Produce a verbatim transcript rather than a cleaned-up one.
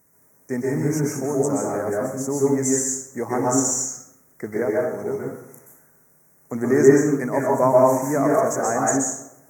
den himmlischen Thronsaal werfen, so wie es Johannes gewährt wurde. Und wir lesen in Offenbarung vier, Vers eins,